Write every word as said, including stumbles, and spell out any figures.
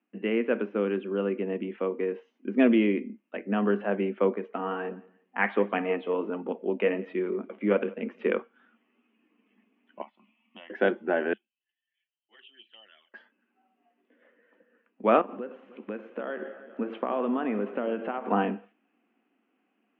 Today's episode is really going to be focused. It's going to be like numbers heavy, focused on actual financials, and we'll, we'll get into a few other things too. Awesome. I'm excited to dive in. Where should we start, Alex? Well, let's let's start. Let's follow the money. Let's start at the top line.